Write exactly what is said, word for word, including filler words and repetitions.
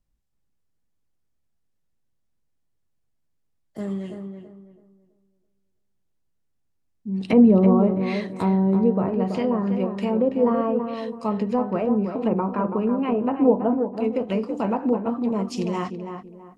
Ừ. Ừ, em hiểu rồi. À, như của anh là sẽ làm việc theo deadline, còn thực ra của em thì không phải báo cáo cuối ngày bắt buộc đâu, cái việc đấy không phải bắt buộc đâu, nhưng mà chỉ là